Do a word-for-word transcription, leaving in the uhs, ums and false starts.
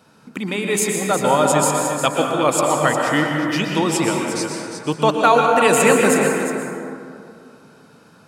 Primeira e segunda doses da população a partir de doze anos. Do total, trezentas